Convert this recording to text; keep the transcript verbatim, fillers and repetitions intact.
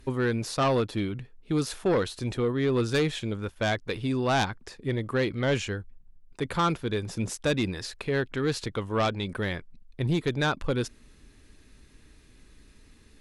Over in solitude, he was forced into a realization of the fact that he lacked, in a great measure, the confidence and steadiness characteristic of Rodney Grant, and he could not put his